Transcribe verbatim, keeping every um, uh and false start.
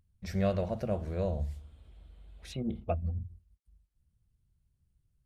중요하다고 하더라고요. 혹시 맞나요?